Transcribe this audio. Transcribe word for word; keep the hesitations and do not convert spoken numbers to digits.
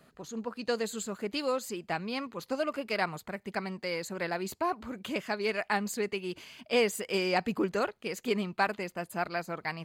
pues un poquito de sus objetivos y también pues todo lo que queramos prácticamente sobre la avispa, porque Javier Anzuetegui es eh, apicultor, que es quien imparte estas charlas organizadas